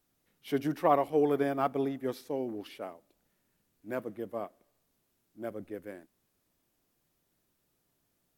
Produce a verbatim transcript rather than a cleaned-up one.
Should you try to hold it in, I believe your soul will shout, never give up, never give in.